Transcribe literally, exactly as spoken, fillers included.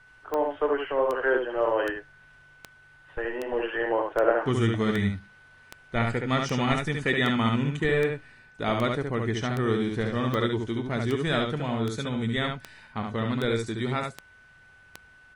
صبح شما بخیر جناب آقای سینی مجری محترم. بزرگوارین در خدمت شما هستیم. خیلی هم ممنون که دعوت پارک شهر رادیو تهران رو برای گفتگو پذیرفتید. البته محمد حسین امیدی هم همکار من در استودیو هست.